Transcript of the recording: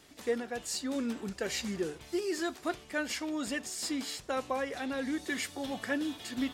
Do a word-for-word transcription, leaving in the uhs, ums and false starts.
Generationenunterschiede. Diese Podcast-Show setzt sich dabei analytisch provokant mit